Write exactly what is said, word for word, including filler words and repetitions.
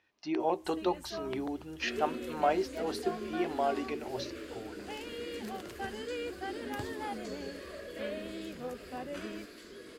Die orthodoxen Juden stammten meist aus dem ehemaligen Ostpolen.